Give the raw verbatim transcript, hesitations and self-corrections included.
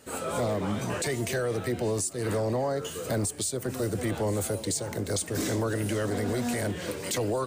um, taking care of the people of the state of Illinois and specifically the people in the fifty-second District. And we're going to do everything we can to work